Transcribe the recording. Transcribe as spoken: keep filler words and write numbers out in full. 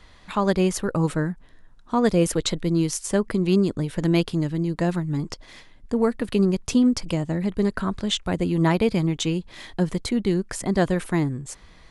Holidays were over, holidays which had been used so conveniently for the making of a new government. The work of getting a team together had been accomplished by the united energy of the two dukes and other friends.